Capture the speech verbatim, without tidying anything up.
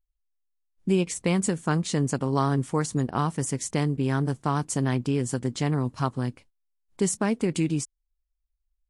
The expansive functions of a law enforcement office extend beyond the thoughts and ideas of the general public. Despite their duties,